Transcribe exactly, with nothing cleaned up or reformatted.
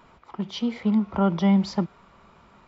включи фильм про джеймса бонда